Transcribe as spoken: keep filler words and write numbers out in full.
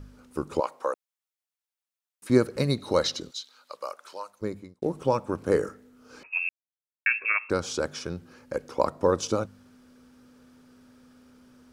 for clock parts. If you have any questions about clock making or clock repair, discuss section at clock parts dot com.